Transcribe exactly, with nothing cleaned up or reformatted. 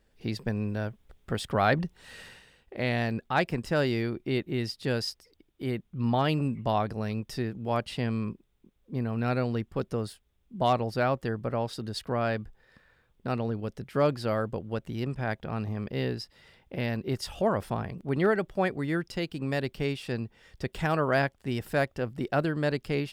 he's been uh, prescribed. And I can tell you, it is just it mind-boggling to watch him, you know, not only put those bottles out there, but also describe not only what the drugs are, but what the impact on him is. And it's horrifying. When you're at a point where you're taking medication to counteract the effect of the other medication,